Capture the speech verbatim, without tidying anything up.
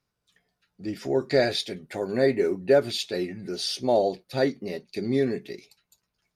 The forecasted tornado devastated the small, tight-knit community.